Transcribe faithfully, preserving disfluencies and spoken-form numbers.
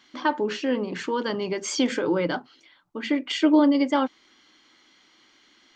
它不是你说的那个汽水味的，我是吃过那个叫